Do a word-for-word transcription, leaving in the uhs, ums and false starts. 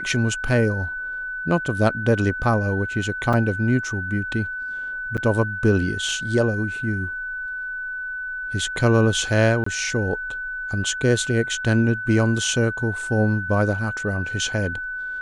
complexion was pale, not of that deadly pallor which is a kind of neutral beauty, but of a bilious yellow hue. His colourless hair was short, and scarcely extended beyond the circle formed by the hat round his head,